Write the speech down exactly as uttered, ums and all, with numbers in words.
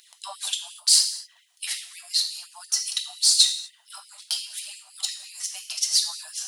both talks. If it brings me what it wants to, I will give you whatever you think it is worth.